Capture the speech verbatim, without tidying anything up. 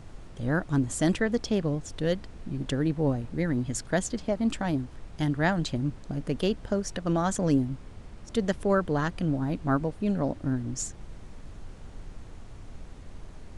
There on the center of the table stood the dirty boy, rearing his crested head in triumph, and round him, like the gate-post of a mausoleum, stood the four black and white marble funeral urns.